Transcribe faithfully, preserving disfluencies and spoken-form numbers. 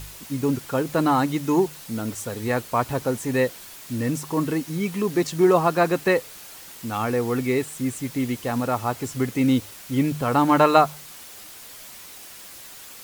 ಇದೊಂದು ಕಳ್ತನ ಆಗಿದ್ದು ನಂಗ್ ಸರ್ಯಾಗ್ ಪಾಠ ಕಲ್ಸಿದೆ. ನೆನ್ಸ್ಕೊಂಡ್ರೆ ಈಗ್ಲೂ ಬೆಚ್ಚ ಬೀಳೋ ಹಾಗಾಗತ್ತೆ. ನಾಳೆ ಒಳ್ಗೆ C C T V camera ಹಾಕಿಸ್ಬಿಡ್ತೀನಿ, ಇನ್ ತಡ ಮಾಡಲ್ಲ.